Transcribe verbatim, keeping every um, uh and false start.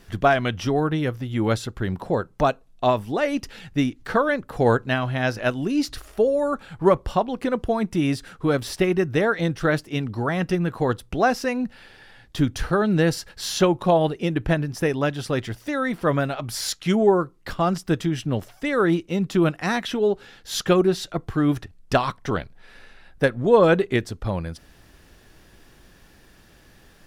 by a majority of the U S Supreme Court. But of late, the current court now has at least four Republican appointees who have stated their interest in granting the court's blessing to turn this so-called independent state legislature theory from an obscure constitutional theory into an actual SCOTUS-approved doctrine that would, its opponents